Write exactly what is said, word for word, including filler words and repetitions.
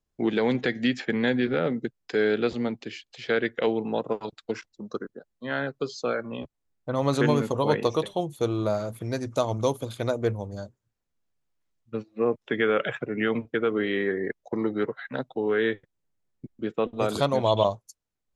ولو انت جديد في النادي ده بت... لازم تش- تشارك اول مرة وتخش تتدرب يعني يعني قصة يعني يعني هما زي ما فيلم بيفرغوا كويس يعني. طاقتهم في ال... في النادي بتاعهم ده وفي الخناق بينهم يعني. بالظبط كده آخر اليوم كده بي... كله بيروح هناك وإيه بيطلع اللي في يتخانقوا مع نفسه. بعض.